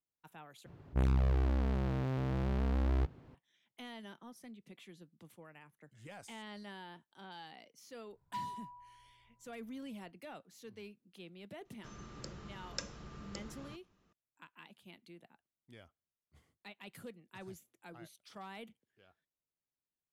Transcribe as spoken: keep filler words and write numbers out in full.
half hour survey. And uh, I'll send you pictures of before and after. Yes. And uh, uh, so, so I really had to go. So they gave me a bedpan. Now, mentally, I, I can't do that. Yeah. I, I couldn't. I was I was I, tried. Yeah.